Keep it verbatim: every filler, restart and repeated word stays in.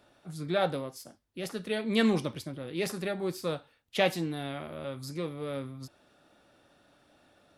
взглядываться, если треб... не нужно пристально, если требуется тщательное взгляд,